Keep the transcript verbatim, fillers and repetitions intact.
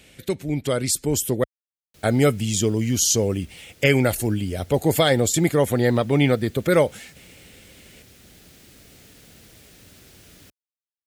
certo punto ha risposto: a mio avviso lo ius soli è una follia. Poco fa ai nostri microfoni Emma Bonino ha detto però